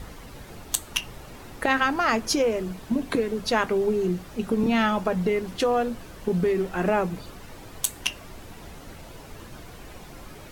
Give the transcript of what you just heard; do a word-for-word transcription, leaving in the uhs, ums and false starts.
Kaka me acel mukelo cato wil i kunyango pa del col obedo arabu.